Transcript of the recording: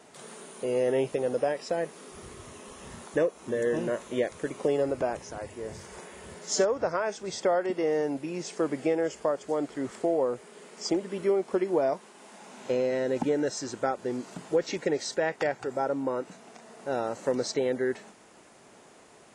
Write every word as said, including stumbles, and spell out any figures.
And anything on the back side? Nope, they're okay. not. Yeah, pretty clean on the back side here. So the hives we started in Bees for Beginners parts one through four seem to be doing pretty well. And again, this is about the what you can expect after about a month uh, from a standard